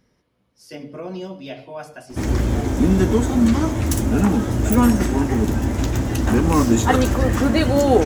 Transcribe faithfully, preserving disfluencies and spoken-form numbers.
Sempronio viajó hasta Sicilia. 근데 또 샀나? 나는 필요한데 그런 거거든. 아니 그 그리고